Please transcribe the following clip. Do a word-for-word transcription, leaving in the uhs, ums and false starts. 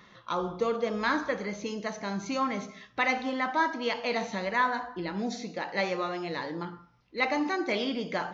autor de más de trescientas canciones, para quien la patria era sagrada y la música la llevaba en el alma. La cantante lírica